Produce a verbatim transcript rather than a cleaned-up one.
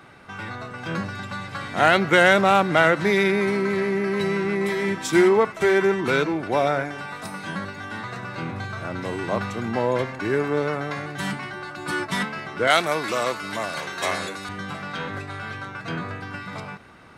And then I married me to a pretty little wife, and I loved her more dearer than I love my life.